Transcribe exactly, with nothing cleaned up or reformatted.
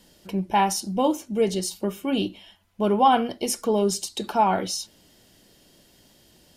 You can pass both bridges for free, but one is closed to cars.